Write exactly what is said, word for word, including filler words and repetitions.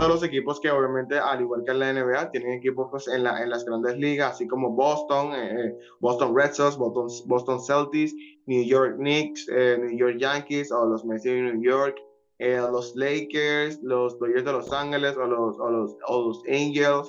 de los equipos que obviamente, al igual que en la N B A, tienen equipos pues, en, la, en las grandes ligas, así como Boston, eh, Boston Red Sox, Boston, Boston Celtics, New York Knicks, eh, New York Yankees, o los Mets de New York, eh, los Lakers, los Dodgers de Los Ángeles, o los, o los, o los Angels,